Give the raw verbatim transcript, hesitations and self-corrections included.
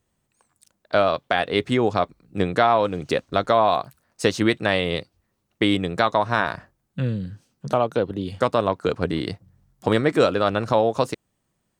เอ่อแปด April ครับหนึ่งเก้าหนึ่งเจ็ดแล้วก็เสียชีวิตในปีหนึ่งเก้าเก้าห้าอืมตอนเราเกิดพอดีก็ตอนเราเกิดพอดีผมยังไม่เกิดเลยตอนนั้นเขาเขา